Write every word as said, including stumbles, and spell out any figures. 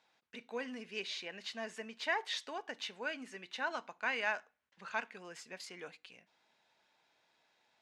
прикольные вещи. Я начинаю замечать что-то, чего я не замечала, пока я выхаркивала из себя все легкие.